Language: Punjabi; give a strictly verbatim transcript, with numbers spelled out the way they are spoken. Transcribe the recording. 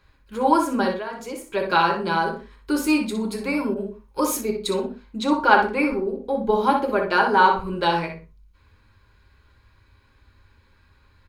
ਰੋਜ਼ਮर्रा ਜਿਸ ਪ੍ਰਕਾਰ ਨਾਲ ਤੁਸੀਂ ਜੂਝਦੇ ਹੋ ਉਸ ਵਿੱਚੋਂ ਜੋ ਕੱਢਦੇ ਹੋ ਉਹ ਬਹੁਤ ਵੱਡਾ ਲਾਭ ਹੁੰਦਾ ਹੈ।